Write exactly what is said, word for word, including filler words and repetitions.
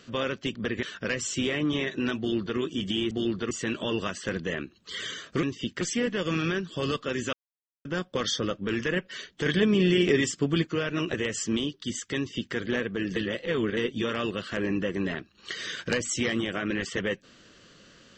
Бары тик бер Россияне на булдыру идея булдырсын алга сырды. Русиядә гомумән халык ризалыгында каршылык белдереп, төрле милли республикаларның рәсми кискен фикерләр белдерелә әүре яралгы хәлендә генә. Россиянега мөнәсәбәт